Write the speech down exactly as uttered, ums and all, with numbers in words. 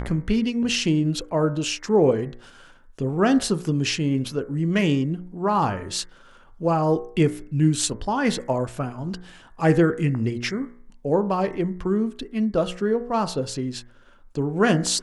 competing machines are destroyed, the rents of the machines that remain rise, while if new supplies are found, either in nature or by improved industrial processes, the rents